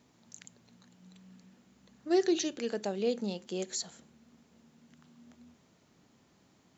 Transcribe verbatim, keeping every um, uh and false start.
выключи приготовление кексов